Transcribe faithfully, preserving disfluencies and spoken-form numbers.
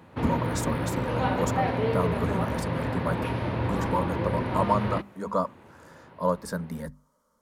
progressoinnista, koska tämä on niin hyvä esimerkki, vaikka yksi valmentava Amanda, joka aloitti sen diet